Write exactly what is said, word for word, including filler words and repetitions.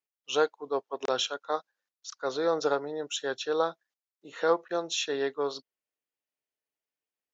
rzekł do Podlasiaka, wskazując ramieniem przyjaciela i chełpiąc się jego